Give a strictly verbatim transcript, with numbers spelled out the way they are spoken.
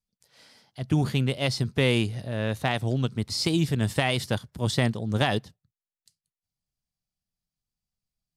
En toen ging de S en P uh, vijfhonderd met zevenenvijftig procent onderuit.